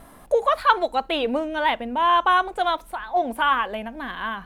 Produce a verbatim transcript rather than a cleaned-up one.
กูก็ทำปกติมึงอะไรเป็นบ้าป้ามึงจะมาสะองสะอาดเลยนักหนา